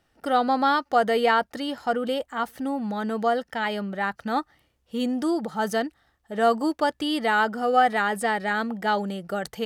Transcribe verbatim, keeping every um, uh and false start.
क्रममा पदयात्रीहरूले आफ्नो मनोबल कायम राख्न हिन्दू भजन रघुपति राघव राजा राम गाउने गर्थे।